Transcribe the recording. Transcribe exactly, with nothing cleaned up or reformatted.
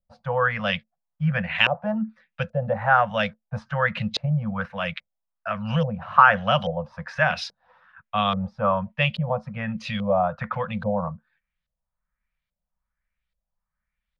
story like even happen, but then to have like the story continue with like a really high level of success. Um, so thank you once again to uh, to Courtney Gorham.